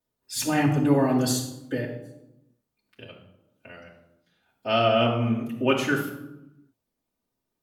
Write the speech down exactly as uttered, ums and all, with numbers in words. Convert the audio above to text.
slammed the door on this bit. Yeah. All right. Um, what's your